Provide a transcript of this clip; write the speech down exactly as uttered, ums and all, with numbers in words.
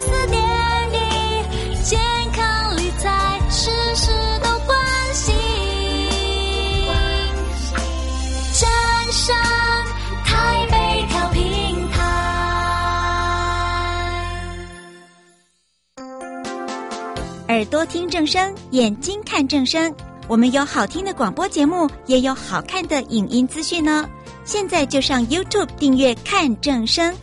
思念你，健康理财事事都关心，站上台北调频台。耳朵听正声，眼睛看正声，我们有好听的广播节目，也有好看的影音资讯呢。现在就上 YouTube 订阅看正声。